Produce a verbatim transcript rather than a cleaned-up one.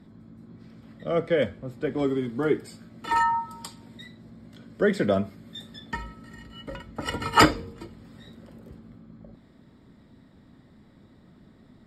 Okay, let's take a look at these brakes. Brakes are done.